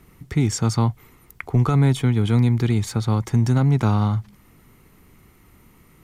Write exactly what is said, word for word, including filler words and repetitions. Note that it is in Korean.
옆에 있어서 공감해줄 요정님들이 있어서 든든합니다.